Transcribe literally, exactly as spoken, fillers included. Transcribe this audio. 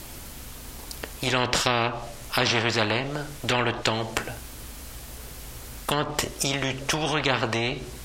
Il entra à Jérusalem, dans le temple. Quand il eut tout regardé,